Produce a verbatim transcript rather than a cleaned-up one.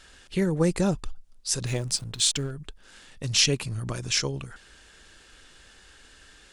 "Here, wake up," said Hansen, disturbed, and shaking her by the shoulder.